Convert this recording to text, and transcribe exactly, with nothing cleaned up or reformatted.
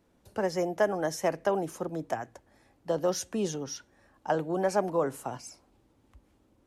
Presenten una certa uniformitat, de dos pisos, algunes amb golfes.